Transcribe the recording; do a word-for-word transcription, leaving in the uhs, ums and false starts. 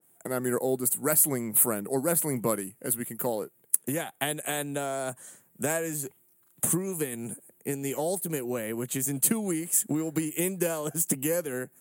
And I'm your oldest wrestling friend, or wrestling buddy, as we can call it. Yeah, and, and uh, that is proven in the ultimate way, which is in two weeks, we will be in Dallas together